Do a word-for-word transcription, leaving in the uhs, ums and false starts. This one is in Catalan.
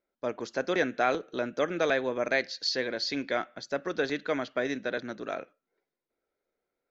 Pel costat oriental, l'entorn de l'Aiguabarreig Segre Cinca està protegit com a espai d'interès natural.